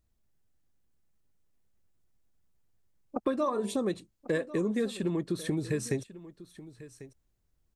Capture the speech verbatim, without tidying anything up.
Ah, foi da hora, justamente. É, eu não tenho assistido muitos filmes recentes.